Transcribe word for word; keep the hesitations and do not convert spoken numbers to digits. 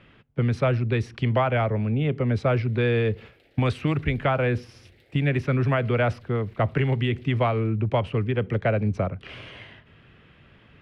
pe mesajul de schimbare a României, pe mesajul de măsuri prin care tinerii să nu-și mai dorească ca prim obiectiv al, după absolvire, plecarea din țară.